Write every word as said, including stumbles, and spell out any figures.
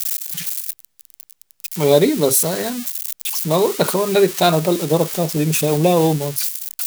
غريب بس يعني. بس ما بقول لك، هو النادي بتاعنا ده الإدارة بتاعته دي مش هيقوم لها قوم أصلا.